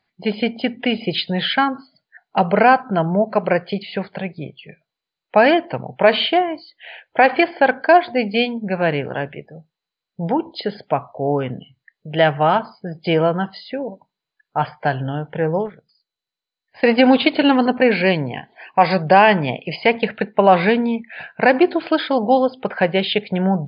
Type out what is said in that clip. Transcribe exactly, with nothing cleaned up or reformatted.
Десятитысячный шанс обратно мог обратить все в трагедию. Поэтому, прощаясь, профессор каждый день говорил Рабиду: «Будьте спокойны, для вас сделано все, остальное приложится». Среди мучительного напряжения, ожидания и всяких предположений Рабид услышал голос, подходящий к нему